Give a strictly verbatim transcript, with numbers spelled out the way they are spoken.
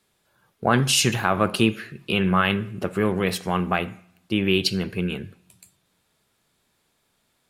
One should however keep in mind the real risk run by deviating opinion.